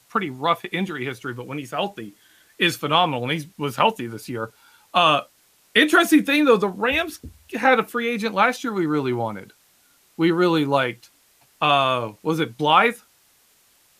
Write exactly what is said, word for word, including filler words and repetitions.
pretty rough injury history, but when he's healthy, is phenomenal, and he was healthy this year. Uh, interesting thing, though, the Rams had a free agent last year we really wanted. We really liked. Uh, was it Blythe?